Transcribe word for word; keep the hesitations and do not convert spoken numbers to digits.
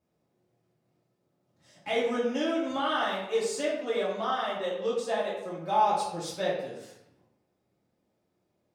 A renewed mind is simply a mind that looks at it from God's perspective.